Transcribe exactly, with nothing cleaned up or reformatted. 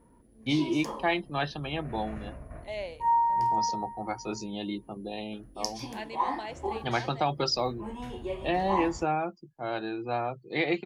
E, e cá entre nós também é bom, né? É. Pode ser uma conversazinha ali também, então... Anima mais treinar, é mais quando tá um pessoal... É, exato, cara, exato. É, é que